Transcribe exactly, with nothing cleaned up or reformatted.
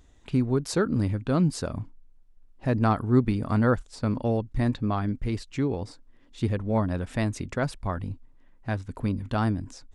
He would certainly have done so, had not Ruby unearthed some old pantomime paste jewels she had worn at a fancy dress party as the Queen of Diamonds.